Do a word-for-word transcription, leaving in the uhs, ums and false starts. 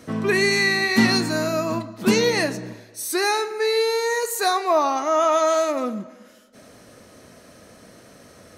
Please, oh please, send me someone.